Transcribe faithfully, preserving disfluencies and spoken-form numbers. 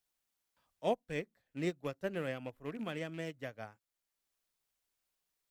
OPEC nĩ ngwatanĩro ya mabũrũri marĩa menjaga